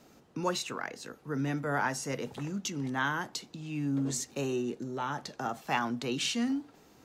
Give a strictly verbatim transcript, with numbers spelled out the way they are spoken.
moisturizer. Remember, I said if you do not use a lot of foundation